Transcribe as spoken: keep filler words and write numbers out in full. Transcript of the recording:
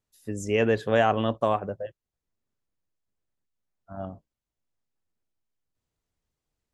في الزياده شويه على نقطه واحده، فاهم؟ اه.